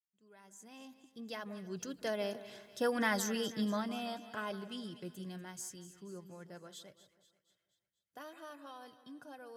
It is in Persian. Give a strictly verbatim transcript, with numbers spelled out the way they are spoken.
دور از ذهن این گمان وجود داره که اون از روی ایمان قلبی به دین مسیح روی آورده باشه. در هر حال این کار رو